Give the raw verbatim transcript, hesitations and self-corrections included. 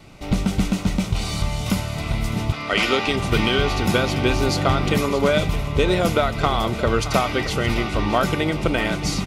Are you looking for the newest and best business content on the web? Daily Hub dot com covers topics ranging from marketing and finance,